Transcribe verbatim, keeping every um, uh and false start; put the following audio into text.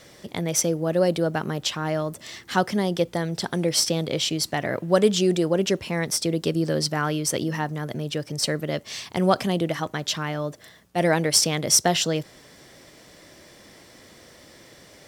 and they say, what do I do about my child? How can I get them to understand issues better? What did you do? What did your parents do to give you those values that you have now that made you a conservative? And what can I do to help my child better understand, especially if